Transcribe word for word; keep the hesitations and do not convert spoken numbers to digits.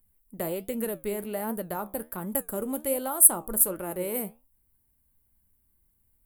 டயட்டுங்கிற பேர்ல அந்த டாக்டர் கண்ட கருமத்தையெல்லாம் சாப்பிட சொல்றாரு.